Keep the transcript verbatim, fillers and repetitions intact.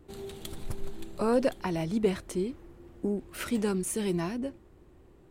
Ode à la liberté ou Freedom Serenade